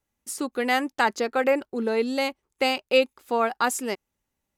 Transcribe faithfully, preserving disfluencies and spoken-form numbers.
सुकण्यान ताचे कडेन उलयल्लें तें एक फळ आसलें.